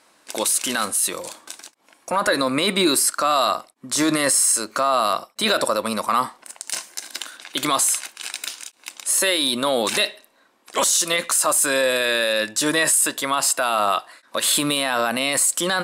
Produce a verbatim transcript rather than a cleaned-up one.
構好きなんですよ。この辺りのメビウスか、ジュネスか、ティガとかでもいいのかな。いきます。せーので、よし、ネクサス、ジュネス来ました。ヒメアがね、好きなん